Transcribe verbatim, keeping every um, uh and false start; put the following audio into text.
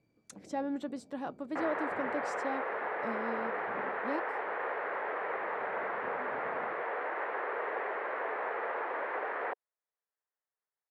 chciałabym, żebyś trochę opowiedział o tym w kontekście, yy, jak